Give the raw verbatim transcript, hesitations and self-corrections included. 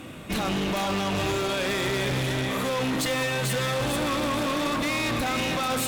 thẳng vào lòng người, không che giấu đi thẳng vào